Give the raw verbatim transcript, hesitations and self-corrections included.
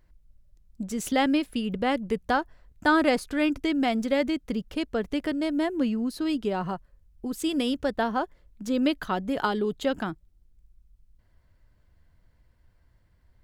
जिसलै में फीडबैक दित्ता तां रैस्टोरैंट दे मैनेजरै दे त्रिक्खे परते कन्नै में मायूस होई गेआ हा। उस्सी नेईं पता हा जे में खाद्य आलोचक आं।